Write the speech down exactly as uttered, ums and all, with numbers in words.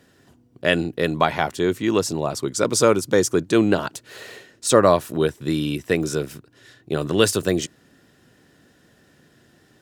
And and by have to, if you listen to last week's episode, it's basically do not start off with the things of, you know, the list of things